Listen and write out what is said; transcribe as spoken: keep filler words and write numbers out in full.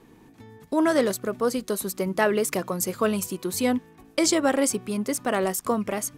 Uno de los propósitos sustentables que aconsejó la institución es llevar recipientes para las compras